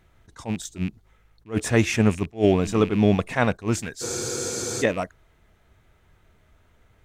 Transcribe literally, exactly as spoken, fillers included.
the constant rotation of the ball. It's a little bit more mechanical, isn't it? Yeah, like